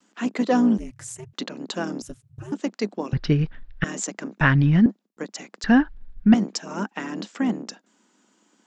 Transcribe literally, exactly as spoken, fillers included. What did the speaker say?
I could only accept it on terms of perfect equality as a companion, protector, mentor, and friend.